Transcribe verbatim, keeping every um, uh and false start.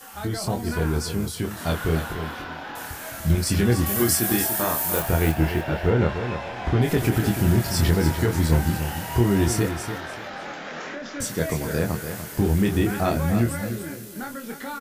deux cents évaluations sur Apple. Donc si jamais vous possédez un appareil de chez Apple, prenez quelques petites minutes, si jamais le cœur vous en dit, pour me laisser un commentaire, pour m'aider à mieux